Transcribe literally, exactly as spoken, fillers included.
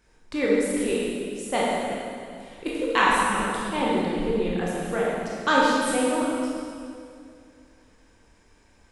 Dear Miss Katie, said Fred, if you ask my candid opinion as a friend, I should say not.